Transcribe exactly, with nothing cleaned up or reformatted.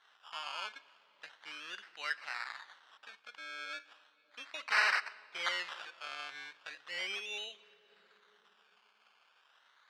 called the Food Forecast. Food Forecast gives um, an annual